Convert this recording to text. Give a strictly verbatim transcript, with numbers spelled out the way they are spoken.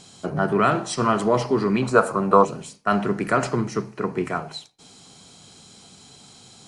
Seu hàbitat natural són els boscos humits de frondoses, tant tropicals com subtropicals.